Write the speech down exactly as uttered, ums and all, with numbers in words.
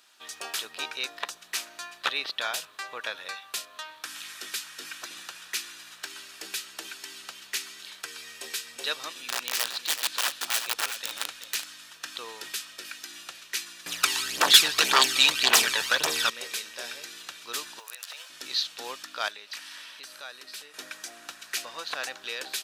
जो कि एक थ्री स्टार होटल है। जब हम यूनिवर्सिटी की तरफ आगे बढ़ते हैं तो मुश्किल से दो तीन किलोमीटर पर हमें मिलता है गुरु गोविंद सिंह स्पोर्ट कॉलेज। इस कॉलेज से बहुत सारे प्लेयर्स